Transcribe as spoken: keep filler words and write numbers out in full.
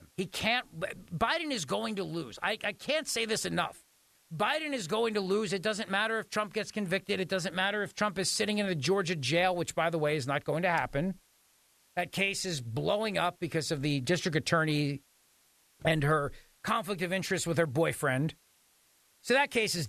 He can't. Biden is going to lose. I, I can't say this enough. Biden is going to lose. It doesn't matter if Trump gets convicted. It doesn't matter if Trump is sitting in a Georgia jail, which, by the way, is not going to happen. That case is blowing up because of the district attorney and her conflict of interest with her boyfriend. So that case is